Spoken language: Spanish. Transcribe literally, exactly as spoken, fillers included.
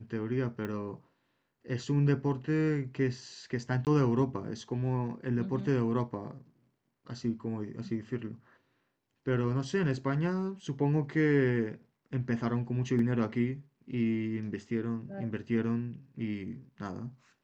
en teoría, pero es un deporte que, es, que está en toda Europa, es como el deporte Ujú. de Europa, así como así decirlo. Pero no sé, en España supongo que empezaron con mucho dinero aquí y invirtieron, Claro. invirtieron y nada.